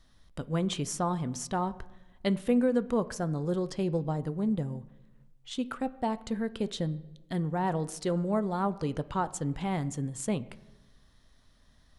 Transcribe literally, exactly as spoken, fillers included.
But when she saw him stop and finger the books on the little table by the window, she crept back to her kitchen and rattled still more loudly the pots and pans in the sink.